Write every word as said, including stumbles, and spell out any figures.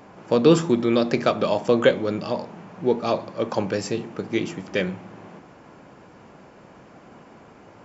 for those who do not take up the offer Grab will out work out a compensation package with them